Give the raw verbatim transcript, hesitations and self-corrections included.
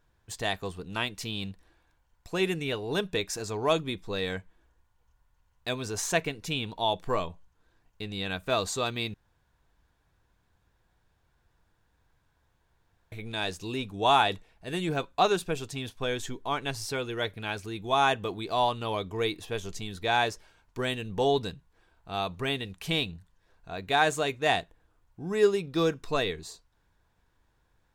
tackles with nineteen, played in the Olympics as a rugby player, and was a second-team All-Pro in the N F L. So, I mean, recognized league-wide, and then you have other special teams players who aren't necessarily recognized league-wide, but we all know are great special teams guys. Brandon Bolden, uh, Brandon King, uh, guys like that. Really good players.